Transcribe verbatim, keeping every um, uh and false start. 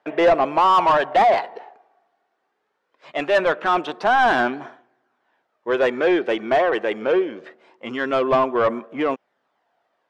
being a mom or a dad. And then there comes a time where they move, they marry, they move, and you're no longer a, you don't